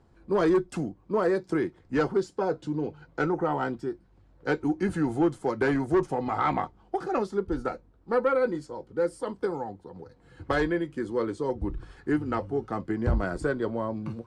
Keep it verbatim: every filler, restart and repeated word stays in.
No, I hear two. No, I hear three. You whisper to no. And no crowd want it. And if you vote for, then you vote for Mahama. What kind of sleep is that? My brother needs help. There's something wrong somewhere. But in any case, well, it's all good. If Napo campaign, I send them one